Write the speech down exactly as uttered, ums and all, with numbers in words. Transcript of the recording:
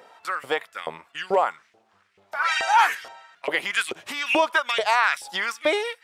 Our victim. You run. Okay, he just, he looked at my ass. Excuse me?